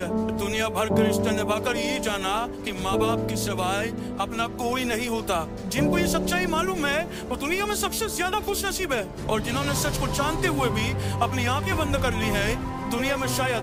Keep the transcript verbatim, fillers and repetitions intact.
दुनिया भर के रिश्ते निभाकर ये जाना कि माँ बाप की सिवाय अपना कोई नहीं होता। जिनको ये सच्चाई मालूम है वो दुनिया में सबसे ज्यादा खुश नसीब है, और जिन्होंने सच को जानते हुए भी अपनी आंखें बंद कर ली है दुनिया में शायद